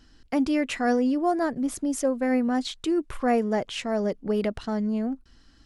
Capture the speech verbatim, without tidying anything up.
And dear Charlie, you will not miss me so very much. Do pray let Charlotte wait upon you.